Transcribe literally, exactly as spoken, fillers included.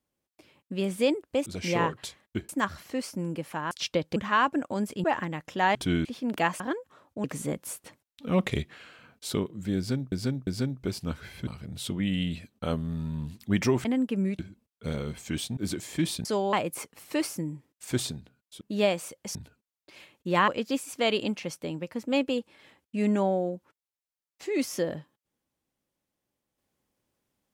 Wir sind bis ja, nach Füssen gefahren und haben uns in einer kleinen Gasse gesetzt. Okay. So, wir sind, wir sind, wir sind bis nach Füssen. So, we, um, we drove... Einen Gemüt... Uh, Füssen? Is it Füssen? So, it's Füssen. Füssen. So. Yes. Yeah, it, this is very interesting because maybe you know Füße.